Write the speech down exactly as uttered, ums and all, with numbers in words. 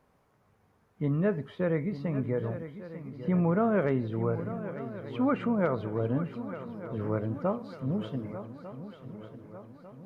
Yenna deg usarag-is aneggaru: Timura i ɣ-yezwaren. S wacu i ɣ-zwarent? Zwarent-aɣ s tmusni.